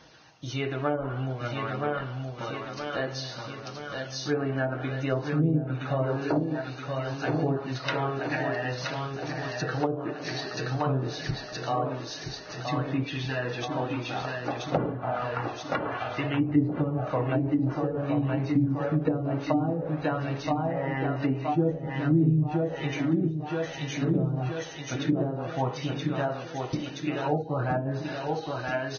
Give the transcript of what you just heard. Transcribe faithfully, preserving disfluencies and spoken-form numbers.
You hear the round more, you hear the round more, that's, that's really not a big deal to me because, because I bought this song as to collect this, to collect this, to collect this, the two features that I just told you, that I just told you. They made this gun from nineteen seventy to two thousand five, two thousand five, and they just really just introduced, just introduced for two thousand fourteen, two thousand fourteen. It also has, it also has